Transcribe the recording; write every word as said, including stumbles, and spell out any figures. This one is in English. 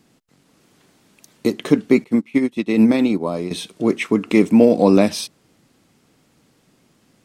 It could be computed in many ways which would give more or less